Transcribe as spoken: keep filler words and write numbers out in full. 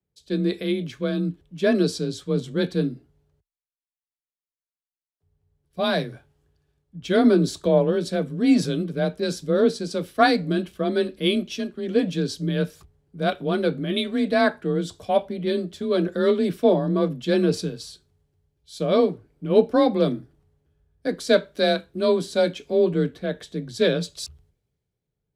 in the age when Genesis was written. five. German scholars have reasoned that this verse is a fragment from an ancient religious myth that one of many redactors copied into an early form of Genesis. So, no problem, except that no such older text exists.